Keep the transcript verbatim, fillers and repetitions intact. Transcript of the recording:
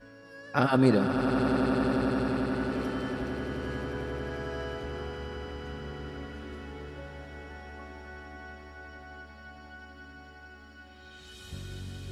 Ah, mira.